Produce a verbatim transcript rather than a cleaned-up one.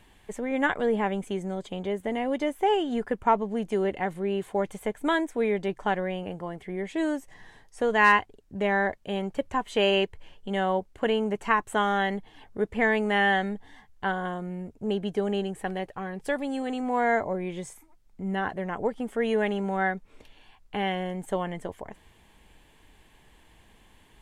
So where you're not really having seasonal changes, then I would just say you could probably do it every four to six months where you're decluttering and going through your shoes so that they're in tip-top shape, you know, putting the taps on, repairing them, um, maybe donating some that aren't serving you anymore, or you're just not, they're not working for you anymore, and so on and so forth.